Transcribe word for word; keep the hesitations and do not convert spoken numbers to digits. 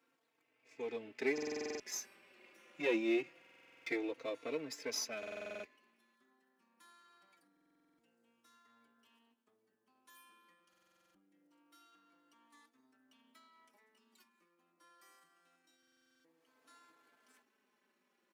Foram três vezes. E aí, achei o local para não estressar.